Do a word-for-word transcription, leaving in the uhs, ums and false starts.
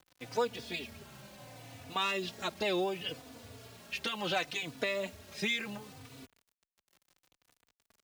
E foi difícil. Mas até hoje estamos aqui em pé, firmes.